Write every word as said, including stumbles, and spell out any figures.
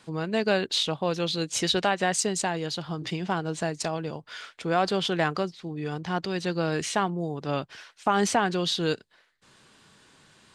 我们那个时候就是，其实大家线下也是很频繁的在交流，主要就是两个组员他对这个项目的方向就是